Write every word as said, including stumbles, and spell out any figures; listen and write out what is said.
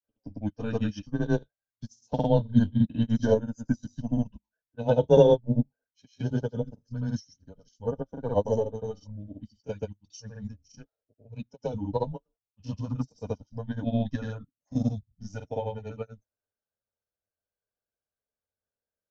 boyutlara geçti ve biz tamamen bir, bir e-ticaret sitesi kurduk. Ve hatta bu şeylere falan katılmaya düşmüştük yarışmalara. Fakat hatta arkadaşım bu iki tane yurt dışına gidince ona iptal oldu ama hocalarımız tarafından ve o gelen kurum bize falan verebilen